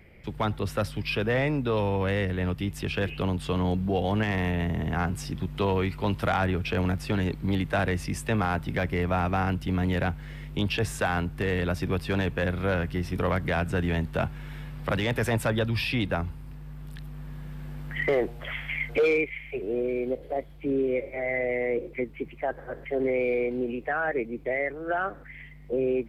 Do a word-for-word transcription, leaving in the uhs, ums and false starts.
su quanto sta succedendo e le notizie certo non sono buone, anzi tutto il contrario, c'è un'azione militare sistematica che va avanti in maniera incessante. La situazione per chi si trova a Gaza diventa praticamente senza via d'uscita. Sì, eh, sì in effetti è intensificata l'azione militare di terra e